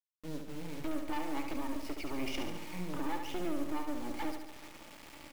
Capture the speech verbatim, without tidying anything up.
In a dire economic situation, corruption in the government has